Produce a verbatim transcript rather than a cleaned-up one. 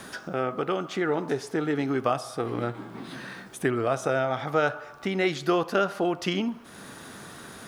Uh, but don't cheer on, they're still living with us, so uh, still with us. Uh, I have a teenage daughter, fourteen.